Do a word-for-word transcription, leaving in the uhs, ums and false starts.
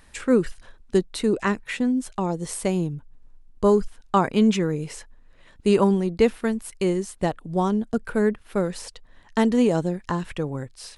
Truth, the two actions are the same. Both are injuries. The only difference is that one occurred first and the other afterwards.